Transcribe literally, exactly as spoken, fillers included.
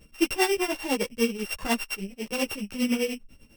She carried her head at Davy's question and answered dreamily,